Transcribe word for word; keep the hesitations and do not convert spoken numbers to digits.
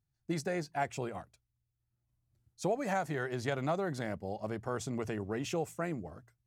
these days actually aren't. So what we have here is yet another example of a person with a racial framework